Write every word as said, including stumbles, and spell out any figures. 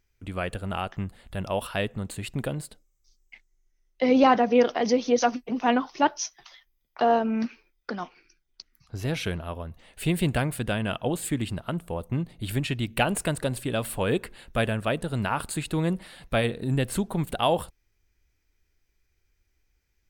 du die weiteren Arten dann auch halten und züchten kannst? Äh, ja, da wäre, also hier ist auf jeden Fall noch Platz. Ähm, genau. Sehr schön, Aaron. Vielen, vielen Dank für deine ausführlichen Antworten. Ich wünsche dir ganz, ganz, ganz viel Erfolg bei deinen weiteren Nachzüchtungen, bei in der Zukunft auch